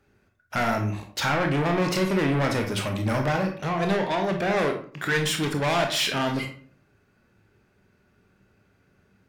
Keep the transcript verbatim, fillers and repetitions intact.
Um, Tyler, do you want me to take it, or do you want to take this one? Do you know about it? Oh, I know all about Grinch with Watch on the